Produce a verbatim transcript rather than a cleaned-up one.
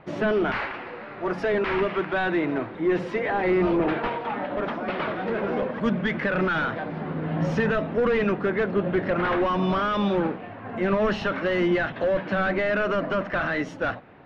sanna warsaynu uga badbaadayno iyo si aynu gudbi karnaa sida quraynu kaga gudbi karnaa waa maamul inoo shaqeeya oo taageerada dadka haysta